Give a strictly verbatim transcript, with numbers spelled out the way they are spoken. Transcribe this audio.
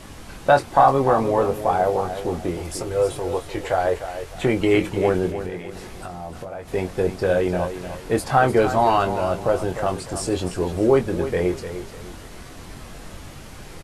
That's probably where more of the fireworks will be. Some of the others will look to try to engage more in the debate. Uh, but I think that, uh, you know, as time goes on, uh, President Trump's decision to avoid the debate